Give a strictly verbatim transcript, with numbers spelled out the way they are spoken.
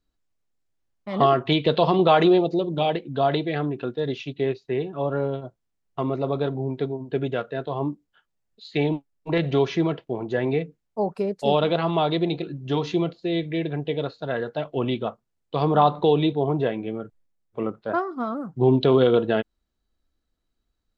है ना। हाँ ठीक है, तो हम गाड़ी में मतलब गाड़ी गाड़ी पे हम निकलते हैं ऋषिकेश से। और हम मतलब अगर घूमते घूमते भी जाते हैं तो हम सेम डे जोशीमठ पहुंच जाएंगे। ओके ठीक और है। अगर हम आगे भी निकल, जोशीमठ से एक डेढ़ घंटे का रास्ता रह जाता है ओली का, तो हम रात को ओली पहुंच जाएंगे मेरे को लगता है, हाँ हाँ। घूमते हुए अगर जाएं।